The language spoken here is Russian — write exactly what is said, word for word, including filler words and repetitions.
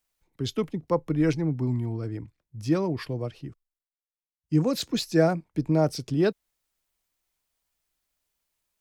Преступник по-прежнему был неуловим. Дело ушло в архив. И вот спустя пятнадцать лет